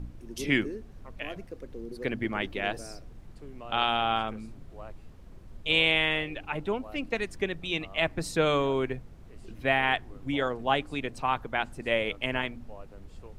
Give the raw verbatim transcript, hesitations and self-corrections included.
Two. Okay. It's going to be my guess. Um, and I don't think that it's going to be an episode that we are likely to talk about today. And I'm